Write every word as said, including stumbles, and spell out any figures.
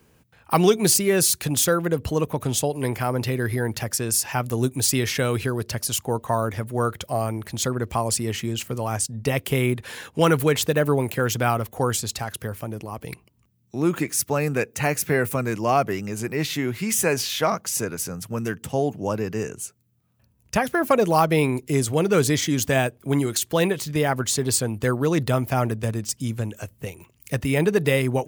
I'm Luke Macias, conservative political consultant and commentator here in Texas. Have the Luke Macias Show here with Texas Scorecard. Have worked on conservative policy issues for the last decade, one of which that everyone cares about, of course, is taxpayer-funded lobbying. Luke explained that taxpayer-funded lobbying is an issue he says shocks citizens when they're told what it is. Taxpayer-funded lobbying is one of those issues that when you explain it to the average citizen, they're really dumbfounded that it's even a thing. At the end of the day, what